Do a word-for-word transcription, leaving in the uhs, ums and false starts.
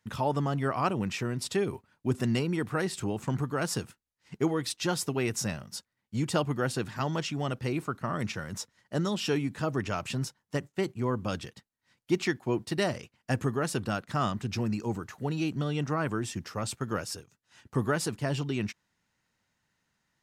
Call them on your auto insurance too with the Name Your Price tool from Progressive. It works just the way it sounds. You tell Progressive how much you want to pay for car insurance, and they'll show you coverage options that fit your budget. Get your quote today at Progressive dot com to join the over twenty-eight million drivers who trust Progressive. Progressive Casualty Insurance.